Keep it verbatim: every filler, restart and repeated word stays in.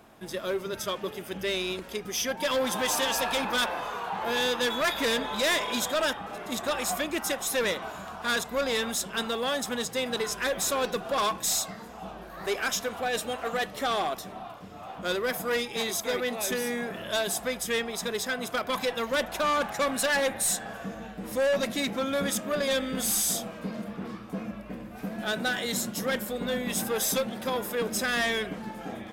It over the top, looking for Dean. Keeper should get. Oh, he's missed it. It's the keeper. Uh, they reckon, yeah, he's got a, he's got his fingertips to it. Has Williams, and the linesman has deemed that it's outside the box. The Ashton players want a red card. Uh, the referee is going close. to uh, speak to him. He's got his hand in his back pocket. The red card comes out for the keeper, Lewis Williams. And that is dreadful news for Sutton Coldfield Town.